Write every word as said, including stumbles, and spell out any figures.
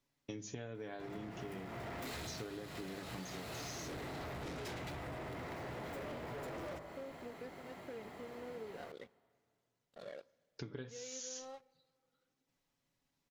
de alguien que suele acudir a conciertos. Creo que es una experiencia inolvidable. A ver. ¿Tú crees? Yo he ido